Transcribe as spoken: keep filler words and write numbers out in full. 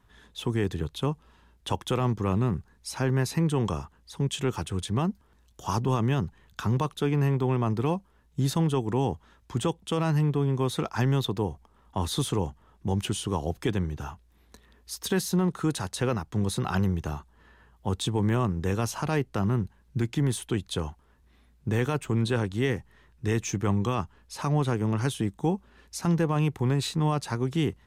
소개해드렸죠. 적절한 불안은 삶의 생존과 성취를 가져오지만 과도하면 강박적인 행동을 만들어 이성적으로 부적절한 행동인 것을 알면서도 스스로 멈출 수가 없게 됩니다. 스트레스는 그 자체가 나쁜 것은 아닙니다. 어찌 보면 내가 살아있다는 느낌일 수도 있죠. 내가 존재하기에 내 주변과 상호작용을 할 수 있고 상대방이 보낸 신호와 자극이